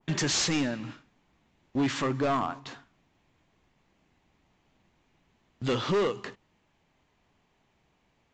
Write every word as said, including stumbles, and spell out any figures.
into sin, we forgot the hook